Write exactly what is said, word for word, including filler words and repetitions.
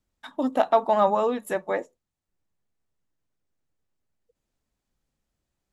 O, ta- o con agua dulce, pues.